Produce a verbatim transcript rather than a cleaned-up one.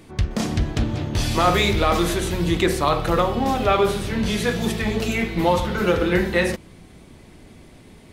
मैं अभी lab assistant जी के साथ खड़ा हूँ और लैब असिस्टेंट जी से पूछते हैं कि एक मॉस्किटो रेपेलेंट टेस्ट